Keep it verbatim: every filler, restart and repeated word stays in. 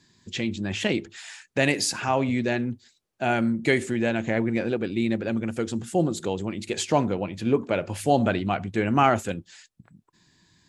changing their shape. Then it's how you then um, go through then, okay, we're going to get a little bit leaner, but then we're going to focus on performance goals. We want you to get stronger, we want you to look better, perform better. You might be doing a marathon.